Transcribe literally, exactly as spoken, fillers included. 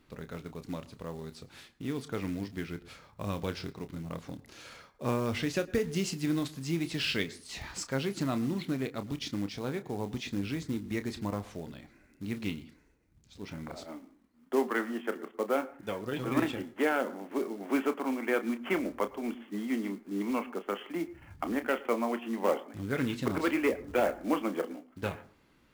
который каждый год в марте проводится. И вот, скажем, муж бежит большой крупный марафон. шестьдесят пять десять девяносто девять шесть. Скажите нам, нужно ли обычному человеку в обычной жизни бегать марафоны? Евгений, слушаем вас. Добрый вечер, господа. Добрый вечер. Знаете, я, вы, вы затронули одну тему, потом с нее не, немножко сошли, а мне кажется, она очень важной. Ну, верните вы нас. Говорили, да, можно верну? Да.